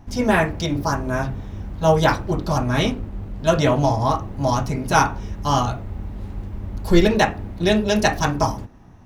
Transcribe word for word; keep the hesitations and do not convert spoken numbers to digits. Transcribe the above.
ที่แมนกินฟันนะเราอยากอุดก่อนไหมแล้วเดี๋ยวหมอหมอถึงจะเอ่อคุยเรื่องดัดเรื่องเรื่องจัดฟันต่อ